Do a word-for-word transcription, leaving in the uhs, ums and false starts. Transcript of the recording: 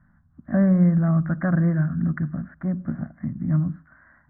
eh, la otra carrera. Lo que pasa es que, pues, eh, digamos,